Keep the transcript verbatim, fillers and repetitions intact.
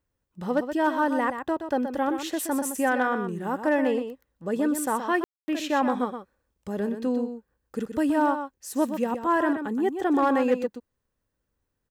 भवत्याः ल्याप्टाप् तन्त्रांशसमस्यानां निराकरणे वयं साहाय्यं करिष्यामः, परन्तु कृपया स्वव्यापारम् अन्यत्र मा नयतु।